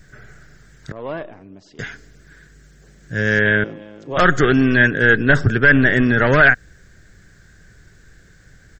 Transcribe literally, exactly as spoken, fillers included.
روائع المسيح. أرجو أن ناخد لبالنا أن روائع